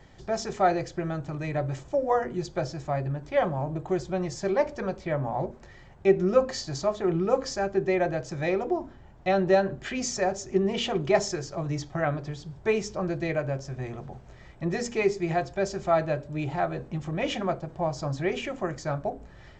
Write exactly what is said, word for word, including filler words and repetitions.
Specify the experimental data before you specify the material model, because when you select the material model, it looks, the software looks at the data that's available and then presets initial guesses of these parameters based on the data that's available. In this case, we had specified that we have information about the Poisson's ratio, for example.